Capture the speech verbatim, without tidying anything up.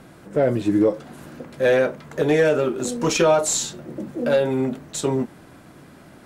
How many have you got? Uh, in here there's bush arts and some